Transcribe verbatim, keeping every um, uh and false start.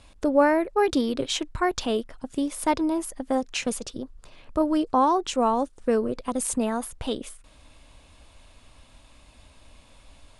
The word or deed should partake of the suddenness of electricity, but we all draw through it at a snail's pace.